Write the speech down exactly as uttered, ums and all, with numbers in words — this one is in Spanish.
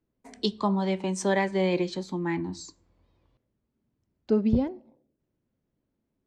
y como defensoras de derechos humanos. ¿Tú bien?